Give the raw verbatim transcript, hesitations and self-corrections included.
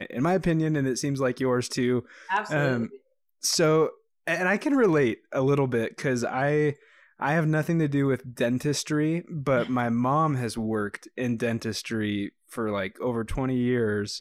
in my opinion, and it seems like yours too. Absolutely. Um, so, and I can relate a little bit because I, I have nothing to do with dentistry, but my mom has worked in dentistry for like over twenty years.